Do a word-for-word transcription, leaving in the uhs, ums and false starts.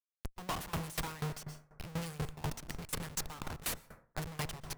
a lot of families find can really important. It's an part of my job as